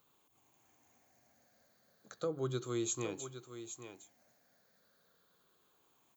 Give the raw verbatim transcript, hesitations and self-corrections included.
кто будет выяснять